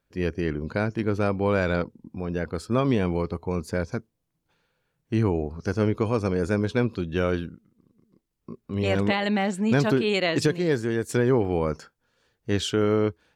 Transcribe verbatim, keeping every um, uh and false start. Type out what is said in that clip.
Ilyet élünk át, igazából erre mondják azt, hogy na, milyen volt a koncert? Hát jó, tehát amikor hazamegy az ember, és nem tudja, hogy milyen, értelmezni, nem csak tud, érezni. Csak érzi, hogy egyszerűen jó volt. És,